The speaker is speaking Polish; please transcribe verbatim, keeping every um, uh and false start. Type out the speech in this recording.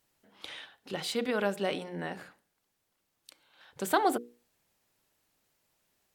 dla siebie oraz dla innych. To samo